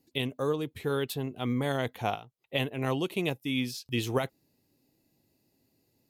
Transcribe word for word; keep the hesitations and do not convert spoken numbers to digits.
in early Puritan America and, and are looking at these, these records